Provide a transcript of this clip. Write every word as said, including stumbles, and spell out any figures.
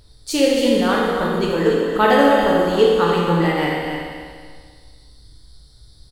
புதுச்சேரியின் நான்கு பகுதிகளும் கடலோர பகுதியில் அமைந்துள்ளன.